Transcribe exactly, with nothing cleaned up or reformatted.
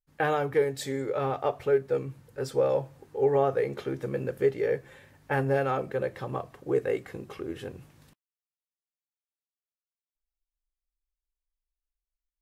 and I'm going to uh, upload them as well, or rather include them in the video, and then I'm going to come up with a conclusion.